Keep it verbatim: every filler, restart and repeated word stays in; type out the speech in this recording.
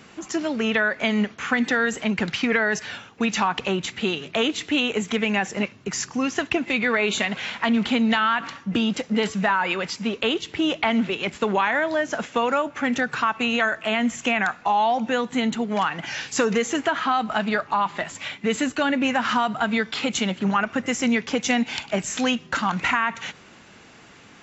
To the leader in printers and computers, we talk H P. H P is giving us an exclusive configuration, and you cannot beat this value. It's the H P Envy. It's the wireless photo printer, copier, and scanner, all built into one. So this is the hub of your office. This is going to be the hub of your kitchen. If you want to put this in your kitchen, it's sleek, compact.